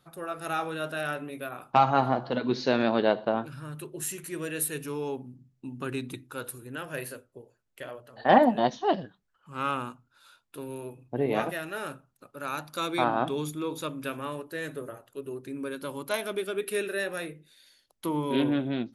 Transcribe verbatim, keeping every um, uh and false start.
थोड़ा खराब हो जाता है आदमी का। हाँ हाँ हाँ, थोड़ा गुस्से में हो जाता हाँ, तो उसी की वजह से जो बड़ी दिक्कत हुई ना भाई सबको, क्या बताऊं है। तुझे। ऐसा है? हाँ, तो अरे हुआ यार। क्या ना, रात का भी हाँ हाँ। दोस्त लोग सब जमा होते हैं तो रात को दो तीन बजे तक होता है, कभी कभी खेल रहे हैं भाई। तो हम्म हम्म हम्म।